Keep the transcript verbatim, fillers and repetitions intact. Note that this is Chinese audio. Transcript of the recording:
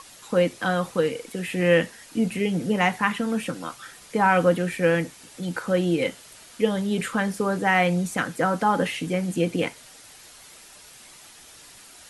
回呃回就是预知你未来发生了什么。第二个就是你可以任意穿梭在你想交到的时间节点。